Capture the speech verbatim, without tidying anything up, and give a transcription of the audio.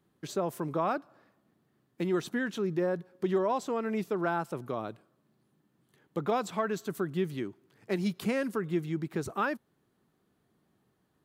yourself from God, and you are spiritually dead, but you are also underneath the wrath of God. But God's heart is to forgive you, and he can forgive you because I've